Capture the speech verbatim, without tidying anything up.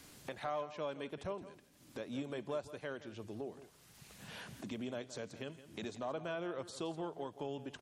And how shall I make atonement, that you may bless the heritage of the Lord? The Gibeonite said to him, It is not a matter of silver or gold between